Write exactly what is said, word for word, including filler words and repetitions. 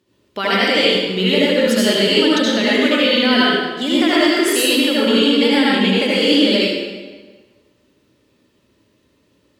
பணத்தை மில்லர்கள் சலுகை மற்றும் தள்ளுபடிகளினால் இந்த அளவுக்கு சேமிக்க முடியும் என நான் நினைத்ததே இல்லை.